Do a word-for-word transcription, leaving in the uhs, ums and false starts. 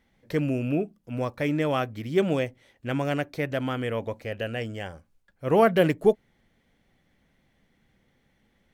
Kimumu mwaka-inĩ wa ngiri ĩmwe na magana kenda ma mĩrongo kenda na inya. Rwanda nĩkuo